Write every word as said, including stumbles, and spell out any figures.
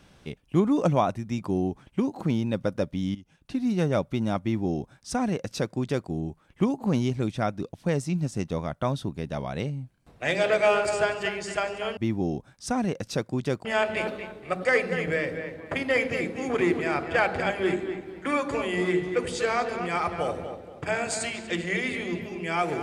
လူလူအလွှာအသီးသီးကိုလူအခွင့်အရေးနဲ့ပတ်သက်ပြီးထိထိရောက်ရောက်ပညာပေးဖို့စတဲ့အချက်၉ချက်ကိုလူအခွင့်အရေးလှုပ်ရှားသူအဖွဲ့အစည်း၂၀ကျော်ကတောင်းဆိုခဲ့ကြပါတယ်နိုင်ငံတကာစံချိန်စံညွှန်းပြီးဖို့စတဲ့အချက်၉ချက်ကိုများနဲ့မကိုက်ညီပဲဖိနှိပ်သည့်ဥပဒေများပြဋ္ဌာန်း၍လူအခွင့်အရေးလှုပ်ရှားသူများအပေါ်ဖမ်းဆီးအရေးယူမှုများကို